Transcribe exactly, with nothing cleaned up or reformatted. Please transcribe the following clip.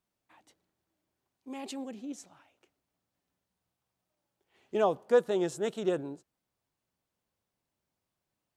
Imagine what he's like. You know, good thing is Nikki didn't